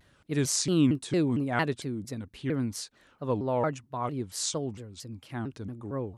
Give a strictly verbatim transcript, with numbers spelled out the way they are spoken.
It is seen, too, in the attitudes and appearance of a large body of soldiers encamped in a grove.